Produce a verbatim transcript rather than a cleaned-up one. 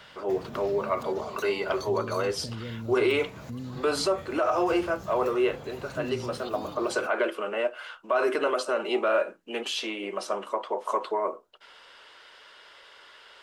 هل هو تطور، هل هو حريه، هل هو جواز وايه بالظبط. لا هو ايه، فاهم، اولويات. انت خليك مثلا لما نخلص الحاجه الفلانيه، بعد كده مثلا ايه بقى نمشي مثلا خطوه بخطوه.